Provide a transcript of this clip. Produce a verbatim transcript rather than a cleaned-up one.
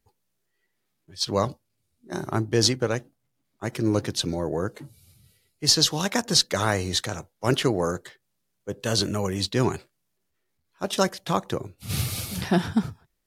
I said, well, yeah, I'm busy, but I, I can look at some more work. He says, well, I got this guy. He's got a bunch of work, but doesn't know what he's doing. How'd you like to talk to him?